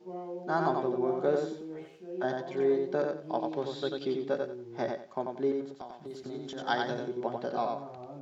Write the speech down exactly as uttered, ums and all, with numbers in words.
None of the workers, actuated or prosecuted, had complaints of this nature either, he pointed out.